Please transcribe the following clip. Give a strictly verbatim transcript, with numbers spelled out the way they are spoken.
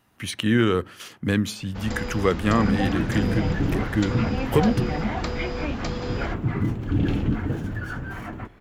Puisque, heu, même s'il dit que tout va bien, mais il y a quelques quelques remontes.